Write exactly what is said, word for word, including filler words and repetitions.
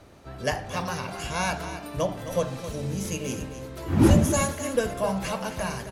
และพระมหาธาตุนพพลภูมิสิริซึ่งสร้างขึ้นโดยกองทัพอากาศ